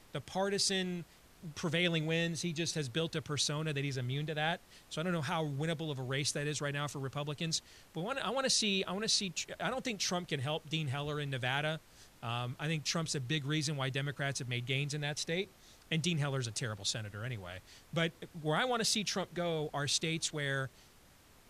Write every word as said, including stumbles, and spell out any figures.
the partisan prevailing wins. He just has built a persona that he's immune to that. So I don't know how winnable of a race that is right now for Republicans. But I want to see, I want to see, I don't think Trump can help Dean Heller in Nevada. Um, I think Trump's a big reason why Democrats have made gains in that state. And Dean Heller's a terrible senator anyway. But where I want to see Trump go are states where